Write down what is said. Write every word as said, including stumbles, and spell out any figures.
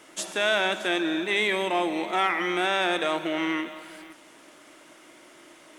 أشتاتا ليروا أعمالهم